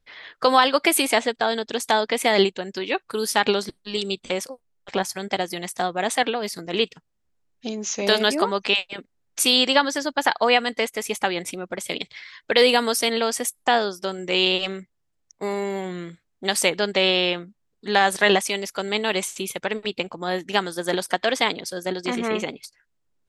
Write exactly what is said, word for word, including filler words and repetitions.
Como algo que sí se ha aceptado en otro estado que sea delito en tuyo, cruzar los límites o las fronteras de un estado para hacerlo es un delito. ¿En Entonces no es serio? como que, si digamos eso pasa, obviamente este sí está bien, sí me parece bien, pero digamos en los estados donde, mm, no sé, donde las relaciones con menores sí se permiten, como des- digamos desde los catorce años o desde los dieciséis Ujú. años.